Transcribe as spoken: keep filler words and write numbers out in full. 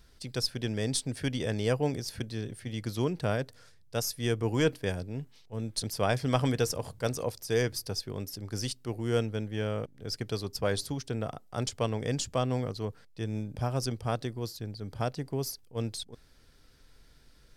das für den Menschen, für die Ernährung ist, für die, für die Gesundheit, dass wir berührt werden. Und im Zweifel machen wir das auch ganz oft selbst, dass wir uns im Gesicht berühren, wenn wir, es gibt da so zwei Zustände, Anspannung, Entspannung, also den Parasympathikus, den Sympathikus und